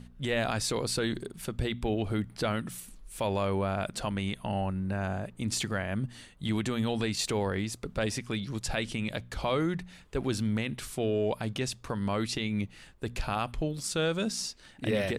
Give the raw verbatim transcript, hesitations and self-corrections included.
Yeah, I saw. So for people who don't f- follow uh, Tommy on uh, Instagram, you were doing all these stories, but basically you were taking a code that was meant for, I guess, promoting the carpool service, and yeah. you